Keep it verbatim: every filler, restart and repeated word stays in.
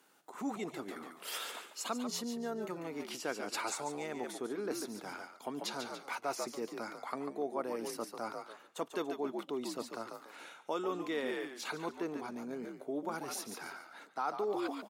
훅 인터뷰. 삼십 년 경력의 기자가 자성의 목소리를 냈습니다. 검찰 받아쓰기 했다. 광고 거래 있었다. 접대부 골프도 있었다. 언론계의 잘못된 관행을 고발했습니다. 나도